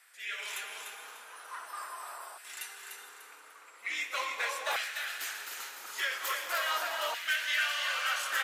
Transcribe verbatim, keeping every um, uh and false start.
¿Y dónde estás? Llego esperando media hora hasta